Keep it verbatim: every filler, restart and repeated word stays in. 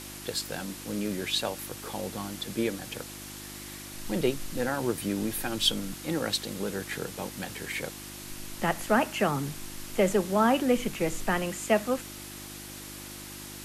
just them when you yourself are called on to be a mentor. Wendy, in our review, we found some interesting literature about mentorship. That's right, John. There's a wide literature spanning several